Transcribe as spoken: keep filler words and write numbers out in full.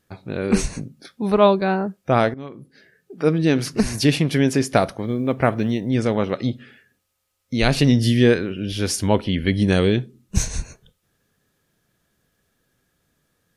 Wroga. Tak, no tam nie wiem, z dziesięć czy więcej statków. No, naprawdę nie, nie zauważyła. I ja się nie dziwię, że smoki wyginęły.